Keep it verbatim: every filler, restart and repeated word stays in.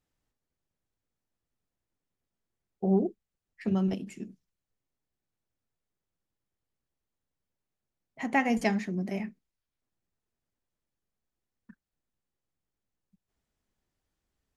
哦，什么美剧？它大概讲什么的呀？